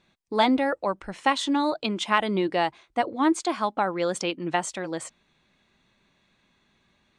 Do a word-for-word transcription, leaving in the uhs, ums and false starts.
lender, or professional in Chattanooga that wants to help our real estate investor listen.